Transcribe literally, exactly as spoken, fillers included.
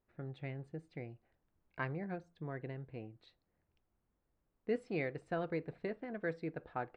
from Transhistory. I'm your host, Morgan M. Page. This year, to celebrate the fifth anniversary of the podcast,